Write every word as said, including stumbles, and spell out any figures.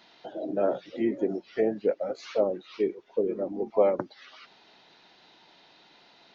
na Dj Mupenzi usanzwe ukorera mu Rwanda.